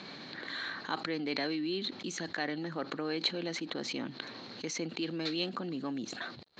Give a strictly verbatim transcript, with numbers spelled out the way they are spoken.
Aprender a vivir y sacar el mejor provecho de la situación es sentirme bien conmigo misma.